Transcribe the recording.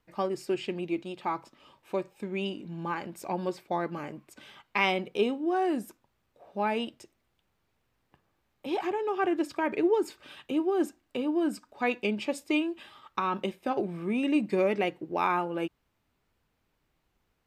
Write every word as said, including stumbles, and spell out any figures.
call it social media detox for three months, almost four months. And it was quite, I don't know how to describe it. It was, it was, it was quite interesting. Um, it felt really good. Like, wow, like,